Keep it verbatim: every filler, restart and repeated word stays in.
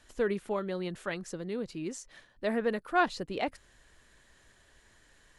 thirty-four million francs of annuities, there had been a crush at the ex-